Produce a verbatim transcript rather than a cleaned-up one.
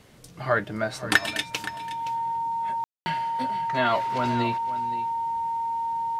hard to mess them up. Now, when the